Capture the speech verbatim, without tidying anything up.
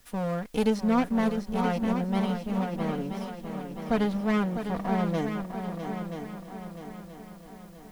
For it is not multiplied in the many human bodies, but is one for all men.